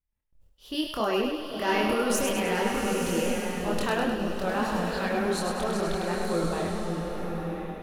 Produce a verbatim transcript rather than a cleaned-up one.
সি কয় গাই গৰু যে এৰাল খুলি দিয়ে পথাৰত বুটৰা সংসাৰৰ যত জঠৰা কৰবাৰ